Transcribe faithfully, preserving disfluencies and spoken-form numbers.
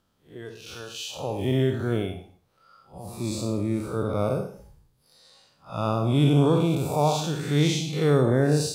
of Integrate Office of Youth Urban. Um, you've been working to foster creation care awareness